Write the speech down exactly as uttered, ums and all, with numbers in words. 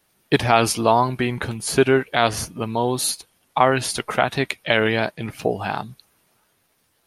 It has long been considered as the most aristocratic area in Fulham.